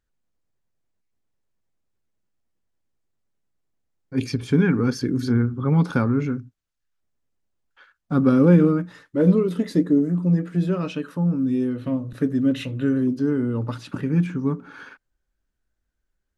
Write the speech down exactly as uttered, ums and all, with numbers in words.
Exceptionnel, ouais, c'est, vous avez vraiment travers le jeu. Ah bah ouais, ouais, ouais. Bah nous, le truc, c'est que vu qu'on est plusieurs, à chaque fois, on est, enfin, on fait des matchs en deux v deux euh, en partie privée, tu vois.